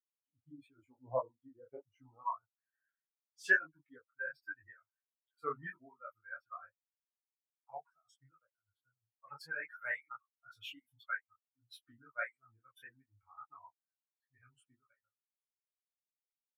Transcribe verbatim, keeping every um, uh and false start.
i din situation, nu har du de der femogtyve medarbejdere, selvom du giver plads til det her, så vil mit råd være til dig, afklare spillereglerne. Og der tæller ikke regler, altså chefens regler, men spilleregler, netop tale med din partner om, skal vi have nogle spilleregler.